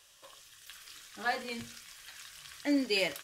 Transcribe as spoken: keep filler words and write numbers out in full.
غادي ندير